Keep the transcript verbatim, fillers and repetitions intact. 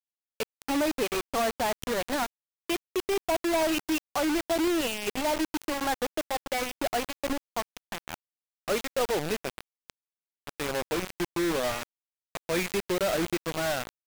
एकदमै धेरै चर्चा थियो होइन। त्यतिकै पपुलारिटी अहिले पनि रियालिटी सोमा जस्तो पपुलारिटी अहिले पनि अहिले त अब हुनै सक्छ। अब पहिलेको पहिलेको र अहिलेकोमा